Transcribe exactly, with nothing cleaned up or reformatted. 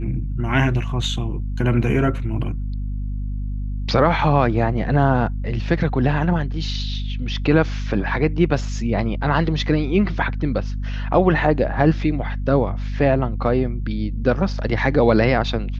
المعاهد الخاصة والكلام ده، ايه رأيك في الموضوع ده؟ بصراحة يعني أنا الفكرة كلها أنا ما عنديش مشكلة في الحاجات دي، بس يعني أنا عندي مشكلة يمكن في حاجتين بس. أول حاجة، هل في محتوى فعلا قايم بيدرس؟ دي حاجة، ولا هي عشان